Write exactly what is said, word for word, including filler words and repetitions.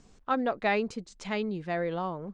I'm not going to detain you very long.